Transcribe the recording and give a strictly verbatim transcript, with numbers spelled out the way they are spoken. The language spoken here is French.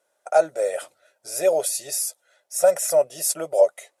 Albert, zéro six, cinq cent dix Le Broc